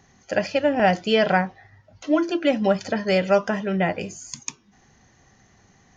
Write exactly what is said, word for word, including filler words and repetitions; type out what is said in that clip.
trajeron a la Tierra múltiples muestras de rocas lunares.